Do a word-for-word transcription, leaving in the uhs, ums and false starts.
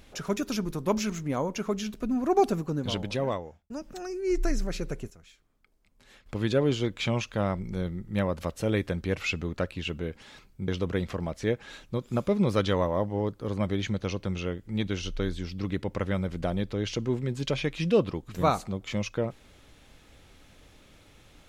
Czy chodzi o to, żeby to dobrze brzmiało, czy chodzi, żeby pewną robotę wykonywało? Żeby działało. No, no i to jest właśnie takie coś. Powiedziałeś, że książka miała dwa cele i ten pierwszy był taki, żeby mieć dobre informacje. No na pewno zadziałała, bo rozmawialiśmy też o tym, że nie dość, że to jest już drugie poprawione wydanie, to jeszcze był w międzyczasie jakiś dodruk. Dwa. Więc no książka...